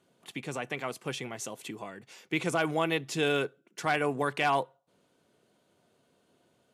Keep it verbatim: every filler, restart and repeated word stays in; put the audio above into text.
because I think I was pushing myself too hard because I wanted to try to work out